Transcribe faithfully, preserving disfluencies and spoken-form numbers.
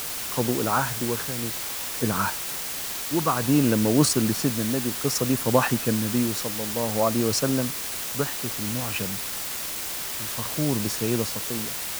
خضوا العهد وخانوا العهد. وبعدين لما وصل لسيدنا النبي القصة دي فضحك النبي صلى الله عليه وسلم ضحكة المعجب الفخور بسيدة صفية.